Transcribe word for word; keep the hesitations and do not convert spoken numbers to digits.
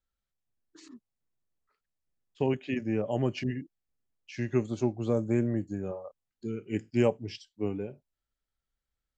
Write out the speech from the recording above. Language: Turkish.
Çok iyiydi ya ama çiğ, çiğ köfte çok güzel değil miydi ya? Bir de etli yapmıştık böyle.